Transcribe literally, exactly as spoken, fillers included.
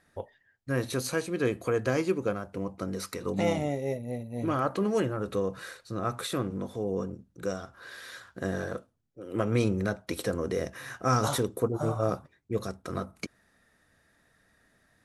ね、ちょっと最初見た時これ大丈夫かなって思ったんですけどええ、も、ええ、ええ。まあ、後の方になると、そのアクションの方が、えーまあ、メインになってきたので、ああ、ちょっあ、とこれあは良かったなって